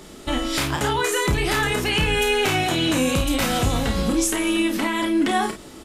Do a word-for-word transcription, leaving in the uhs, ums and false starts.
I know exactly how you feel when you say you've had enough.